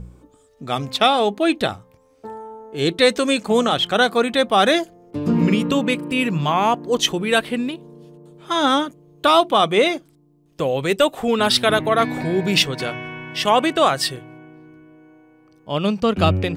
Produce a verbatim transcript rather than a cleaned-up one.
গামছা ও পইটা এতে তুমি খুন আস্কারা করিতে পারে? মৃত ব্যক্তির মাপ ও ছবি রাখেননি? হ্যাঁ, তাও পাবে। তবে তো খুন আস্কারা করা খুবই সোজা, সবই তো আছে। অনন্তর কাঁপতেন